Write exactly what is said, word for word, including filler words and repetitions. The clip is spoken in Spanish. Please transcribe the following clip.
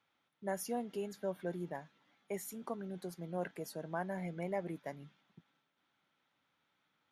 Nació en Gainesville, Florida, es cinco minutos menor que su hermana gemela Brittany.